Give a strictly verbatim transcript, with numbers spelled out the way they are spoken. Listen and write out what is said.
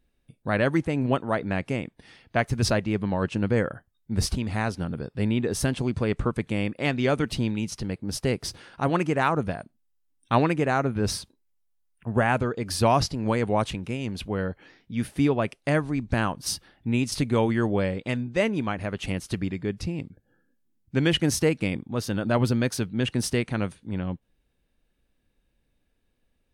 right? Everything went right in that game. Back to this idea of a margin of error. This team has none of it. They need to essentially play a perfect game, and the other team needs to make mistakes. I want to get out of that. I want to get out of this rather exhausting way of watching games where you feel like every bounce needs to go your way, and then you might have a chance to beat a good team. The Michigan State game, listen, that was a mix of Michigan State kind of, you know,